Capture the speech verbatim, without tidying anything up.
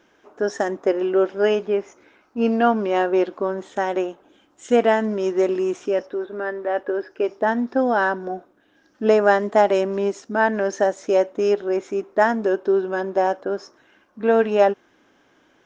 ante los reyes, y no me avergonzaré. Serán mi delicia tus mandatos que tanto amo. Levantaré mis manos hacia ti recitando tus mandatos. Gloria al